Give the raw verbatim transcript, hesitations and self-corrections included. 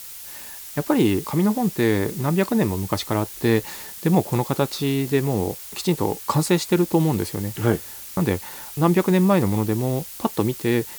やっぱり紙の本って何百年も昔からあって、でもこの形でもうきちんと完成してると思うんですよね。はい、なんで何百年前のものでもパッと見て